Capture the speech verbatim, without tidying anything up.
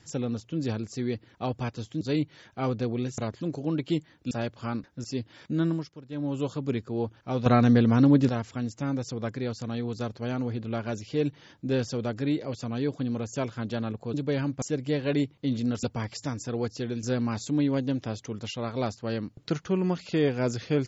سلنه ستونزې حل شوې او پاتې ستونزې او د ولس راتلونکو غونډه کې صاحب خان سي نن موږ پر دې موضوع خبرې کوو او درانه مېلمانه مو د افغانستان د سوداګرۍ او صنایعو وزارت ویان وحید الله غازی خیل د سوداګرۍ او صنایعو خونی مرسل خان جان الکوزي به هم په سرګي غړي انجینر د پاکستان سره وڅېړل. زه معصوم یو دم تاسو ټول ته شرغلاست وایم. تر ټولو مخکې غازی خیل